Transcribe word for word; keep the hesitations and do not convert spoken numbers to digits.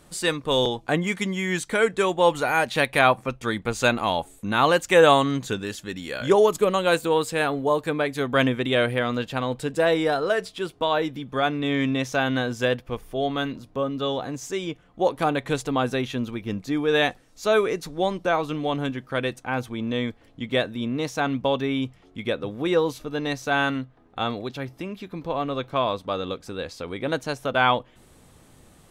simple, and you can use code DillBobs at checkout for three percent off. Now let's get on to this video. Yo, what's going on guys, DillBobs here, and welcome back to a brand new video here on the channel. Today, uh, let's just buy the brand new Nissan Z Performance bundle and see what kind of customizations we can do with it. So it's one thousand one hundred credits as we knew. You get the Nissan body, you get the wheels for the Nissan, um, which I think you can put on other cars by the looks of this. So we're going to test that out.